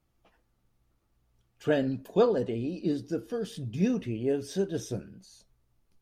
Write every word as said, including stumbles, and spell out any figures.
Tranquility is the first duty of citizens.